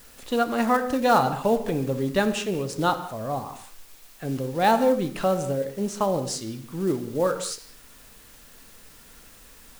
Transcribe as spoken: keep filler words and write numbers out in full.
lifted up my heart to God, hoping the redemption was not far off, and the rather because their insolency grew worse.